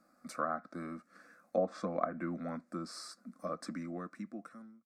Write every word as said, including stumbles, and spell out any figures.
interactive. Also, I do want this uh, to be where people can